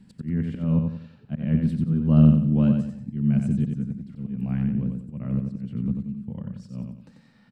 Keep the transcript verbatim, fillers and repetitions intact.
for your show. I, I just really love what your message is. I think it's really in line with what our listeners are looking for. So